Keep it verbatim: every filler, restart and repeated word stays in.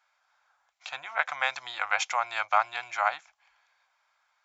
Can you recommend me a restaurant near Banyan Drive?